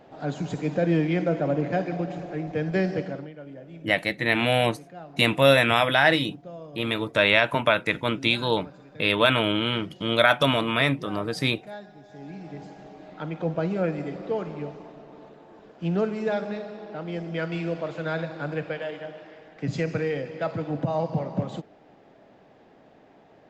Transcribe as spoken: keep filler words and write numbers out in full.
al subsecretario de Vivienda Tabaré Hackenbuch, al intendente Carmelo Villarini, Ya que tenemos tiempo de no hablar y, y me gustaría compartir contigo, eh, bueno, un, un grato momento. No sé si a mi compañero de directorio y no olvidarme también mi amigo personal Andrés Pereira, que siempre está preocupado por, por su